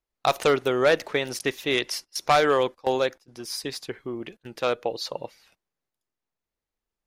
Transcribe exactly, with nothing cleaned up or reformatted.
After the Red Queen's defeat, Spyro collects the Sisterhood and teleports off.